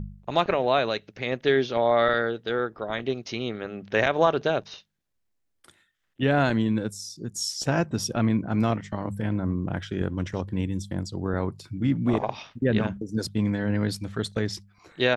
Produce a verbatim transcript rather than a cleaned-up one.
I'm not gonna lie, like the Panthers are they're a grinding team and they have a lot of depth. Yeah, I mean it's it's sad to see. I mean, I'm not a Toronto fan. I'm actually a Montreal Canadiens fan, so we're out. We we, Oh, we had no yeah. business being there anyways in the first place. Yeah.